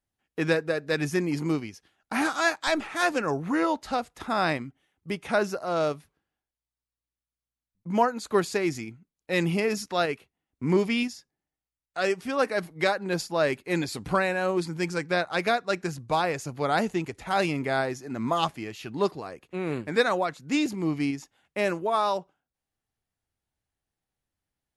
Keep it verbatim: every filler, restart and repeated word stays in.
that that that is in these movies. I, I I'm having a real tough time because of Martin Scorsese and his like movies. I feel like I've gotten this like in The Sopranos and things like that. I got like this bias of what I think Italian guys in the mafia should look like. Mm. And then I watch these movies, and while